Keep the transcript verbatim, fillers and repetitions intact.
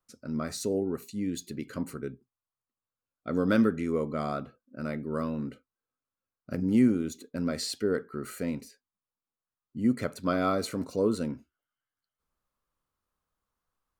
and my soul refused to be comforted. I remembered you, O God, and I groaned. I mused, and my spirit grew faint. You kept my eyes from closing.